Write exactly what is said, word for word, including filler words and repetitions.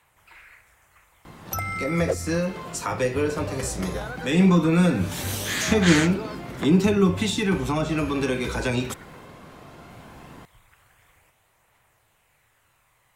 겜맥스 사백을 선택했습니다. 메인보드는 최근 인텔로 피씨를 구성하시는 분들에게 가장 익...